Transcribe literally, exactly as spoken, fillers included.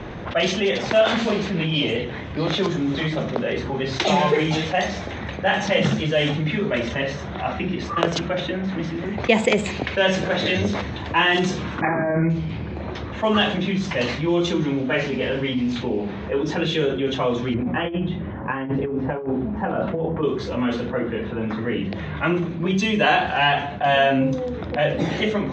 Basically, at certain points in the year, your children will do something that is called a Star Reader test. That test is a computer-based test. I think it's thirty questions, Missus Lee? Yes, it is. thirty questions. And um, from that computer test, your children will basically get a reading score. It will tell us your, your child's reading age, and it will tell, tell us what books are most appropriate for them to read. And we do that at, um, at different